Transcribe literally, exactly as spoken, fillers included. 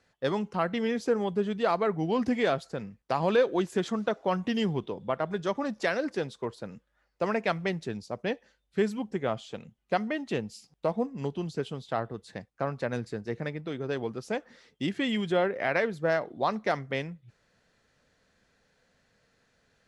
এবং থার্টি মিনিটসের মধ্যে যদি আবার গুগল থেকে আসতেন তাহলে ওই সেশনটা কন্টিনিউ হতো। বাট আপনি যখনই চ্যানেল চেঞ্জ করছেন, তার মানে ক্যাম্পেইন চেঞ্জ, আপনি ফেসবুক থেকে আসছেন, ক্যাম্পেইন চেঞ্জ, তখন নতুন সেশন স্টার্ট হচ্ছে, কারণ চ্যানেল চেঞ্জ। এখানে কিন্তু ওই কথাই বলতেছে, if a user arrives by one campaign